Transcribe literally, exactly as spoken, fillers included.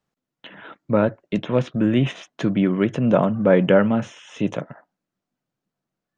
But it was believed to be written down by Dharmasita.